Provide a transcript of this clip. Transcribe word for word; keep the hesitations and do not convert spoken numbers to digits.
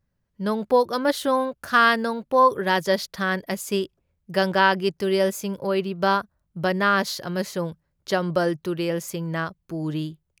ꯅꯣꯡꯄꯣꯛ ꯑꯃꯁꯨꯡ ꯈꯥ ꯅꯣꯡꯄꯣꯛ ꯔꯥꯖꯁꯊꯥꯟ ꯑꯁꯤ ꯒꯪꯒꯥꯒꯤ ꯇꯨꯔꯦꯜꯁꯤꯡ ꯑꯣꯏꯔꯤꯕ ꯕꯅꯥꯁ ꯑꯃꯁꯨꯡ ꯆꯝꯕꯜ ꯇꯨꯔꯦꯜꯁꯤꯡꯅ ꯄꯨꯔꯤ꯫